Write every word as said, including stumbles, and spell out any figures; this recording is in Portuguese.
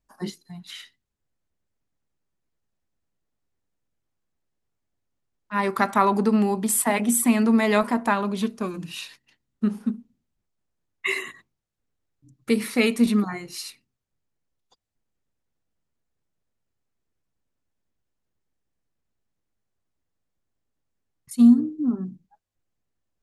Bastante. Ah, e o catálogo do MUBI segue sendo o melhor catálogo de todos. Perfeito demais. Sim.